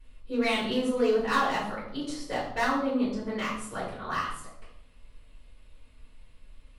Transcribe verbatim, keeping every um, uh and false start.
He ran easily without effort, each step bounding into the next like an elastic.